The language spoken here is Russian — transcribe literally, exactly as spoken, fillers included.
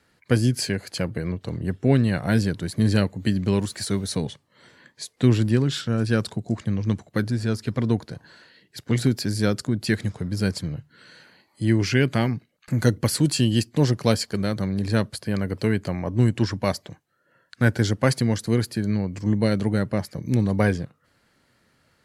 позиции хотя бы, ну, там, Япония, Азия, то есть нельзя купить белорусский соевый соус. Если ты уже делаешь азиатскую кухню, нужно покупать азиатские продукты, использовать азиатскую технику обязательно. И уже там, как по сути, есть тоже классика, да, там нельзя постоянно готовить там одну и ту же пасту. На этой же пасте может вырасти, ну, любая другая паста, ну, на базе.